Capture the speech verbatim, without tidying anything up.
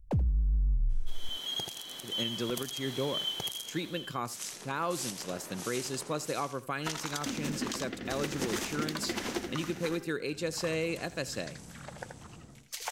and delivered to your door. Treatment costs thousands less than braces, plus they offer financing options, accept eligible insurance, and you can pay with your H S A, F S A.